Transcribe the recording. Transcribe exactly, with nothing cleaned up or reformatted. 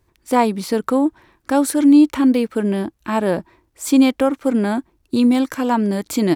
जाय बिसोरखौ गावसोरनि थान्दैफोरनो आरो सीनेटरफोरनो इमेल खालामनो थिनो।